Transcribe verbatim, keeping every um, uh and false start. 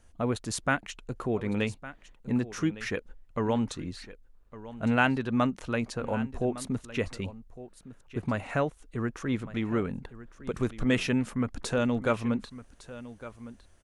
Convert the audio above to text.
I was dispatched accordingly in the troop ship Orontes, and landed a month later on Portsmouth jetty, with my health irretrievably ruined, but with permission from a paternal government